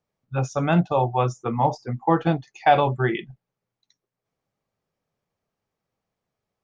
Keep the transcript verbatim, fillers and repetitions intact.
The Simmental was the most important cattle breed.